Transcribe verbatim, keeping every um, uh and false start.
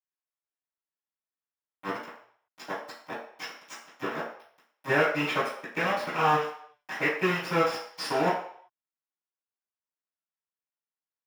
Ja, wie schaut es bei dir aus? Ähm, heute ist es so,